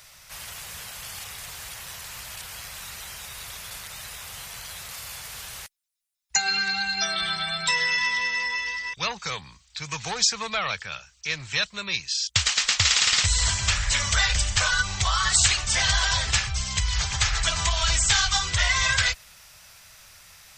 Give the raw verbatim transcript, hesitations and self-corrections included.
Welcome to the Voice of America in Vietnamese. Direct from Washington, the Voice of America.